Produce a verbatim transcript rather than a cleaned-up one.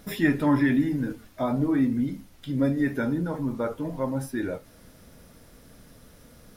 confiait Angeline à Noémie qui maniait un énorme bâton ramassé là.